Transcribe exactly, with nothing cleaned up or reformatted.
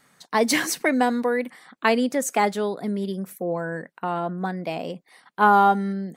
I just remembered I need to schedule a meeting for uh, Monday. Um,